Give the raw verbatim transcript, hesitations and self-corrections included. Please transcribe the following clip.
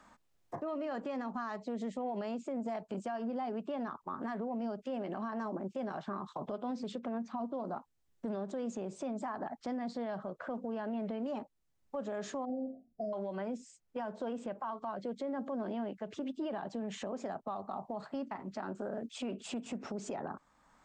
如果没有电的话，就是说我们现在比较依赖于电脑嘛。那如果没有电源的话，那我们电脑上好多东西是不能操作的，只能做一些线下的，真的是和客户要面对面，或者说呃我们要做一些报告，就真的不能用一个 P P T 了，就是手写的报告或黑板这样子去去去谱写了。